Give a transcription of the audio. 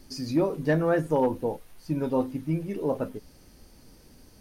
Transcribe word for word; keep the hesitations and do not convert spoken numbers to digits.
decisió ja no és de l'autor, sinó del qui tingui la patent.